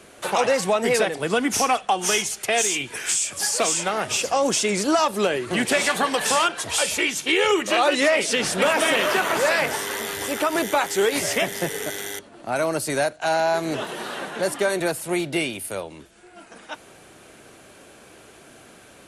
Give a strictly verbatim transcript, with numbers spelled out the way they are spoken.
Oh, there's one here. Exactly. Let me put a, a lace teddy. It's so nice. Oh, she's lovely. You take her from the front? Uh, she's huge, isn't Oh, yes, she? she's massive. Yes. Does it come with batteries? I don't want to see that. Um, let's go into a three D film.